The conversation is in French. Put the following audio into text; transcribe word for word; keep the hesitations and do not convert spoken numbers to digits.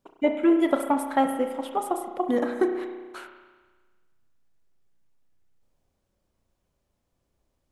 Je vais plus vivre sans stress et franchement, ça, c'est pas bien.